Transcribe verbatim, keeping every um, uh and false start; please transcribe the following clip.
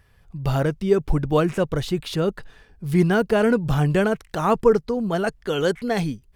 भारतीय फुटबॉलचा प्रशिक्षक विनाकारण भांडणात का पडतो मला कळत नाही.